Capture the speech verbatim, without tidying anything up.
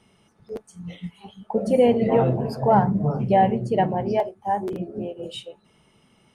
kuki rero iryo kuzwa rya bikira mariya ritategereje